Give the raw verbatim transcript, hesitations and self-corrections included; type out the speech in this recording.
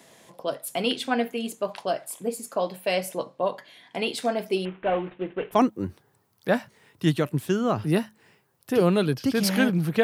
booklets, and each one of these booklets, this is called a first look book, and each one of these goes with... Fonten? Ja. De har gjort den federe. Ja, det er underligt. Det, det er et skridt den forkerte